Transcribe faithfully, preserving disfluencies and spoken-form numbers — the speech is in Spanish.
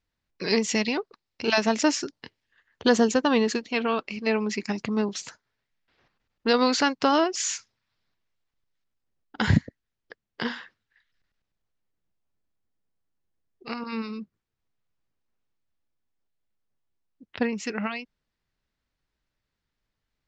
¿En serio? La salsa, es- la salsa también es un género, género musical que me gusta. No me gustan todas. Mm, Prince Roy.